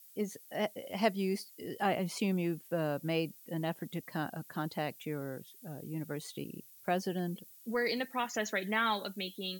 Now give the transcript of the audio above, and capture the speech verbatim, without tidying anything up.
Is uh, have you? I assume you've uh, made an effort to co- contact your uh, university president. We're in the process right now of making